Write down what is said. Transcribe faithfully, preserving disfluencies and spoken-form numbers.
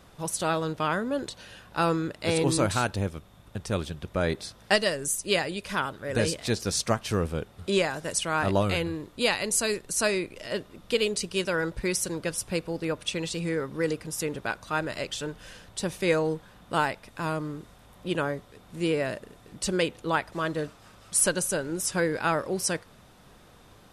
hostile environment. Um, and it's also hard to have an intelligent debate. It is, yeah, you can't really. That's just the structure of it. Yeah, that's right. Alone. And yeah, and so so uh, getting together in person gives people the opportunity who are really concerned about climate action to feel like, um, you know, they're to meet like-minded citizens who are also